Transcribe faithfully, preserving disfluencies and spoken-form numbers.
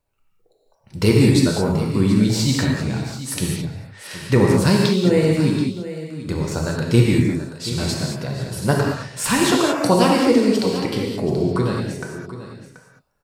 デビューした頃に初々しい感じが好きになる。でもさ、最近の エーブイ でもさ、なんかデビューしましたみたいなやつ、なんか最初からこなれてる人って結構多くないですか？